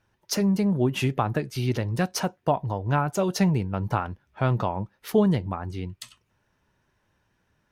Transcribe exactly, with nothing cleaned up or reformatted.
菁英會主辦的二零一七博鰲亞洲青年論壇香港歡迎晚宴